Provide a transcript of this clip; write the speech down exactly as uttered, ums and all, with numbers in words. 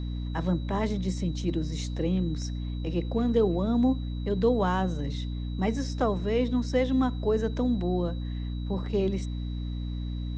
A vantagem de sentir os extremos é que quando eu amo, eu dou asas, mas isso talvez não seja uma coisa tão boa, porque eles